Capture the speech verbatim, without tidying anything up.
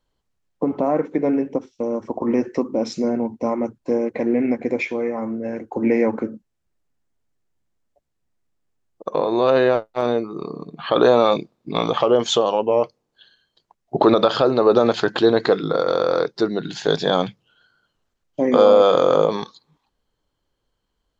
كنت عارف كده إن أنت في في كلية طب أسنان وبتاع، ما تكلمنا كده شوية عن الكلية وكده. والله يعني حاليا أنا حاليا في سنة رابعة، وكنا دخلنا بدأنا في الكلينيكال آه، الترم اللي فات يعني. أيوه. آم،